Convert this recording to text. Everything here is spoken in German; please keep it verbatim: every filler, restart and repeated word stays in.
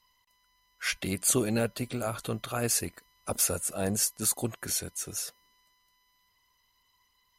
Steht so in Artikel achtunddreißig Absatz eins des Grundgesetzes.